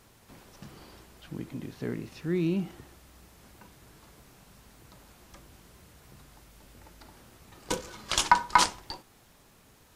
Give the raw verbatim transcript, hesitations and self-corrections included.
So we can do thirty-three.